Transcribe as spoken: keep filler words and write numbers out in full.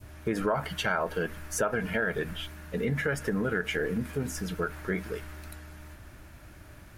His rocky childhood, Southern heritage, and interest in literature influenced his work greatly.